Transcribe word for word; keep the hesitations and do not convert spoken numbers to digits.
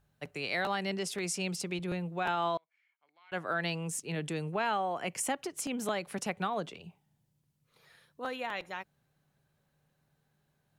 Like the airline industry seems to be doing well, a lot of earnings, you know, doing well, except it seems like for technology. Well, yeah, exactly.